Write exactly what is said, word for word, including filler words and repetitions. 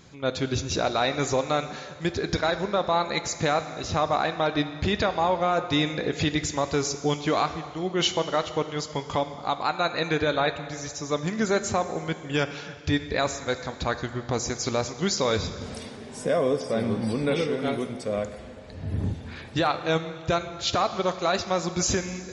Natürlich nicht alleine, sondern mit drei wunderbaren Experten. Ich habe einmal den Peter Maurer, den Felix Mattes und Joachim Dogisch von radsportnews punkt com am anderen Ende der Leitung, die sich zusammen hingesetzt haben, um mit mir den ersten Wettkampftag Revue passieren zu lassen. Grüßt euch. Servus, einen wunderschönen guten Tag. Ja, ähm, dann starten wir doch gleich mal so ein bisschen